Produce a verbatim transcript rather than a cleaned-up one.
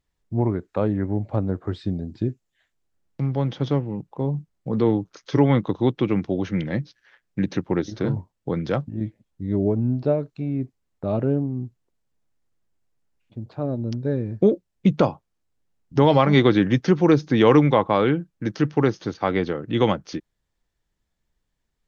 모르겠다. 일본판을 볼 수 있는지. 한번 찾아볼까? 어, 너 들어보니까 그것도 좀 보고 싶네. 리틀 포레스트 이거, 원작. 이, 이게 원작이 나름 괜찮았는데, 어? 있다. 너가 말한 게 있어? 이거지. 리틀 포레스트 여름과 가을, 리틀 포레스트 사계절. 이거 맞지?